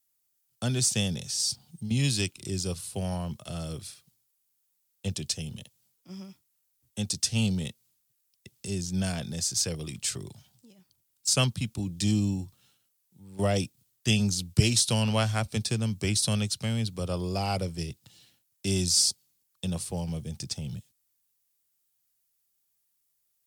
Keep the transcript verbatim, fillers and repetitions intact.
understand this. Music is a form of entertainment. Mm-hmm. Entertainment is not necessarily true. Yeah. Some people do write things based on what happened to them, based on experience, but a lot of it is in a form of entertainment.